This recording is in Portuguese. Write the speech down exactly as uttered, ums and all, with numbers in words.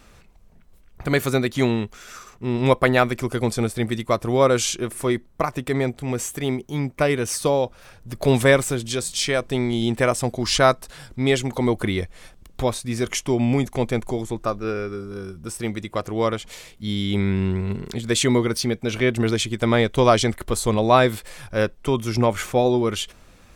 Também fazendo aqui um, um, um apanhado daquilo que aconteceu na stream vinte e quatro horas, foi praticamente uma stream inteira só de conversas, de just chatting e interação com o chat, mesmo como eu queria. Posso dizer que estou muito contente com o resultado da, da, da stream vinte e quatro horas e hum, deixei o meu agradecimento nas redes, mas deixo aqui também a toda a gente que passou na live, a todos os novos followers,